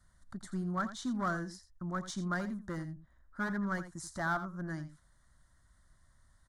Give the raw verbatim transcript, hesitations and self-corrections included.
between what she was and what she might have been, hurt him like the stab of a knife.